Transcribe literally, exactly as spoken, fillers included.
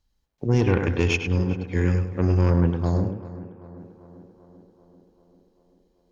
Later additional material from Norman Hall.